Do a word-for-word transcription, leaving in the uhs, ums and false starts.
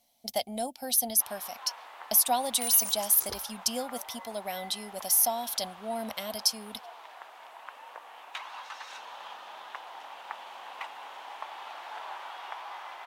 that no person is perfect. Astrologers suggest that if you deal with people around you with a soft and warm attitude,